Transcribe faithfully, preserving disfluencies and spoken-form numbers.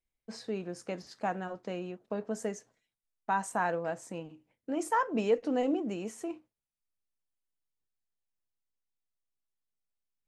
Os filhos que eles ficaram na U T I, o que foi que vocês passaram assim? Nem sabia, tu nem me disse.